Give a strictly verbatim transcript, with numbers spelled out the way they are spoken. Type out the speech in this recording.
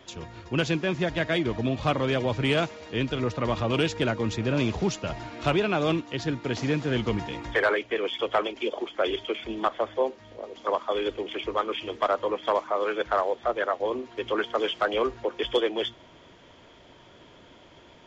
Una sentencia que ha caído como un jarro de agua fría entre los trabajadores que la consideran injusta. Javier Anadón es el presidente del comité. Será leitero, es totalmente injusta y esto es un mazazo a los trabajadores de autobuses urbanos, sino para todos los trabajadores de Zaragoza, de Aragón, de todo el Estado español, porque esto demuestra